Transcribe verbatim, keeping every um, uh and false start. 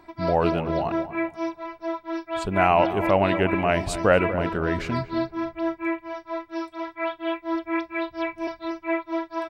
more than one. So now if I want to go to my spread of my duration,